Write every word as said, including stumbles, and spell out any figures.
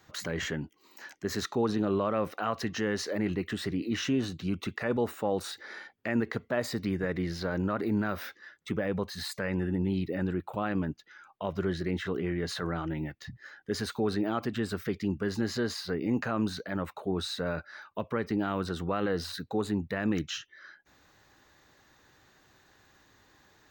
station. This is causing a lot of outages and electricity issues due to cable faults and the capacity that is uh, not enough to be able to sustain the need and the requirement of the residential area surrounding it. This is causing outages affecting businesses, uh, incomes, and of course uh, operating hours, as well as causing damage